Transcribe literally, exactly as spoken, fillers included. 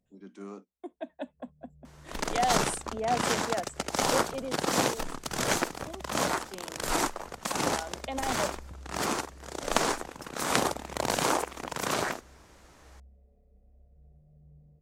Way to do it. Yes, yes, yes, yes. It, it, is, it is interesting. Um, and I have